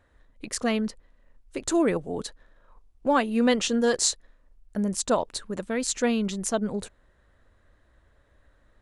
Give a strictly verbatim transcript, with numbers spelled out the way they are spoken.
exclaimed, "Victoria Ward? Why, you mentioned that—" and then stopped with a very strange and sudden alteration.